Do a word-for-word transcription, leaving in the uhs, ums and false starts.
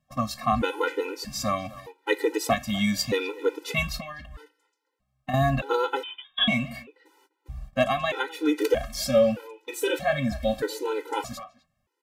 close combat weapons, so I could decide to use him with the chainsword, and uh, I think that I might actually do that. So instead of having his bolter slung across his